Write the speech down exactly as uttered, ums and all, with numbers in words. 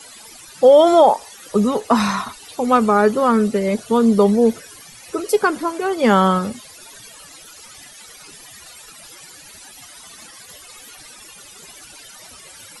어머, 누, 아, 정말 말도 안 돼. 그건 너무 끔찍한 편견이야.